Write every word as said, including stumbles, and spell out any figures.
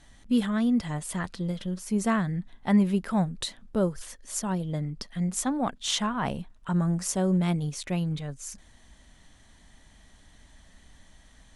Behind her sat little Suzanne and the Vicomte, both silent and somewhat shy among so many strangers.